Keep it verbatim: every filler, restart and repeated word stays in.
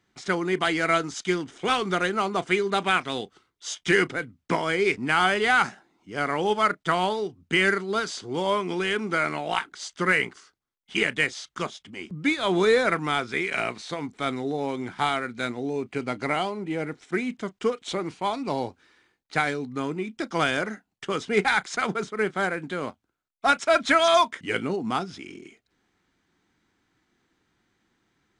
only by your unskilled floundering on the field of battle. Stupid boy, Nalia, you're over tall, beardless, long-limbed, and lack strength. You disgust me. Be aware, Mazzy, of something long, hard, and low to the ground. You're free to toots and fondle. Child, no need to glare. 'Twas me axe I was referring to. That's a joke! You know, Mazzy,